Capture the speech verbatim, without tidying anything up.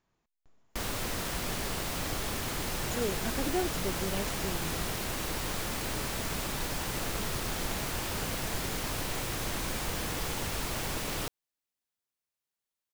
Джой, а когда у тебя день рождения?